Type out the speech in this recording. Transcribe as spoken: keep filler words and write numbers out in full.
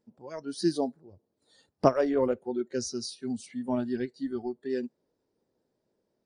temporaire de ces emplois. Par ailleurs, la Cour de cassation, suivant la directive européenne